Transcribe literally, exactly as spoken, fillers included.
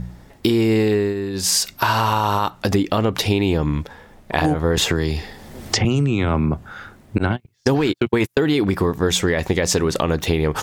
is uh, the Unobtainium anniversary. Unobtainium. Nice. No, wait, wait, thirty-eight week anniversary, I think I said it was Unobtainium.